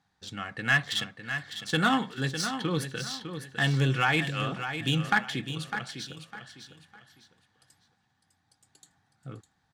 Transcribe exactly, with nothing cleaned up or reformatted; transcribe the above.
not in action. So now let's close this and we'll write a bean factory post processor.